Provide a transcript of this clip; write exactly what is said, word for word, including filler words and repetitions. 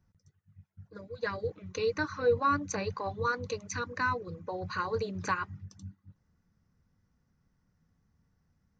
老友唔記得去灣仔港灣徑參加緩步跑練習